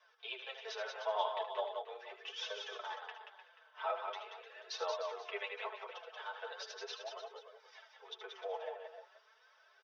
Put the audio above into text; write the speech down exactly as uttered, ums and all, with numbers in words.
Even if his own heart did not move him so to act, how could he hinder himself from giving comfort and happiness to this woman who was before him?